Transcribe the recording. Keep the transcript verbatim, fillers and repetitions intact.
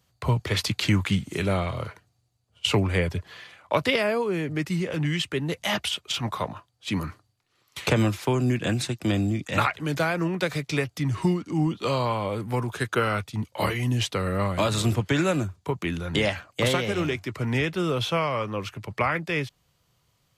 på plastikkirurgi eller solhatte. Og det er jo øh, med de her nye spændende apps, som kommer, Simon. Kan man få et nyt ansigt med en ny app? Nej, men der er nogen, der kan glatte din hud ud, og hvor du kan gøre dine øjne større. Og altså sådan på billederne? På billederne, ja. ja og så ja, kan ja. du lægge det på nettet, og så når du skal på blind dates,